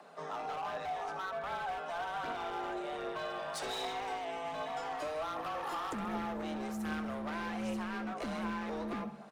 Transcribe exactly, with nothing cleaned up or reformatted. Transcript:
I'm gonna lose my brother, yeah, yeah. Oh, I'm gonna call when it's time to ride.